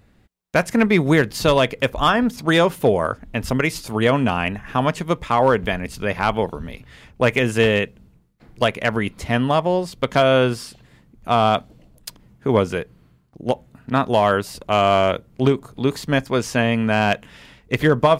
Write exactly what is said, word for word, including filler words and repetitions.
That's going to be weird. So, like, if I'm three oh four and somebody's three oh nine, how much of a power advantage do they have over me? Like, is it, like, every ten levels? Because, uh, who was it? L- not Lars. Uh, Luke. Luke Smith was saying that if you're above